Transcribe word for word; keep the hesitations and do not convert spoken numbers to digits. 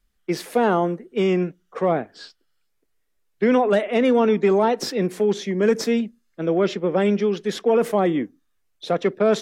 is found in Christ. Do not let anyone who delights in false humility and the worship of angels disqualify you. Such a person